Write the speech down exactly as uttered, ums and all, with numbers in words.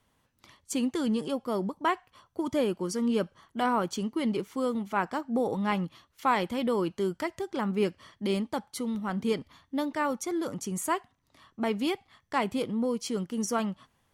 Chính từ những yêu cầu bức bách, cụ thể của doanh nghiệp, đòi hỏi chính quyền địa phương và các bộ ngành phải thay đổi từ cách thức làm việc đến tập trung hoàn thiện, nâng cao chất lượng chính sách. Bài viết cải thiện môi trường kinh doanh